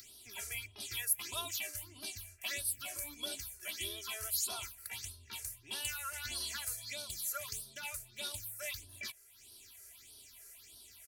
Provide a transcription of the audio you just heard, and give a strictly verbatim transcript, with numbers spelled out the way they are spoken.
The beat is the motion, it's the movement that gives it a suck. Now I gotta go, so doggone thing.